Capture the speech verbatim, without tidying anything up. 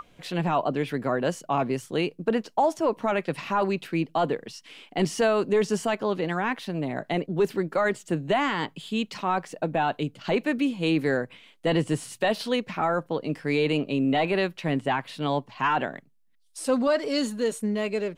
of how others regard us, obviously, but it's also a product of how we treat others. And so there's a cycle of interaction there. And with regards to that, he talks about a type of behavior that is especially powerful in creating a negative transactional pattern. So what is this negative